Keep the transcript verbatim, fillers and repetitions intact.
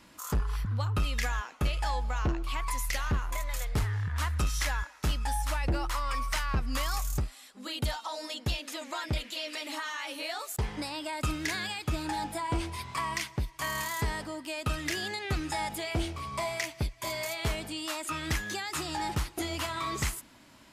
While we rock, they all rock, had to stop, have to shop, keep the swagger on five mil. We the only gang to run the game in high heels. 내가 좀 나갈 때마다 아, 아, 고개 돌리는 남자들 에, 에, 뒤에서 느껴지는 뜨거운